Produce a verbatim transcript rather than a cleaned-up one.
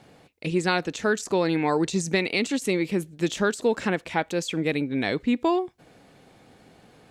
He's not at the church school anymore, which has been interesting because the church school kind of kept us from getting to know people.